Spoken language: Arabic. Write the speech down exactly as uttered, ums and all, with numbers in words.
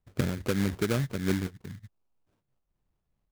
تمام، كمل كده، كمل لي.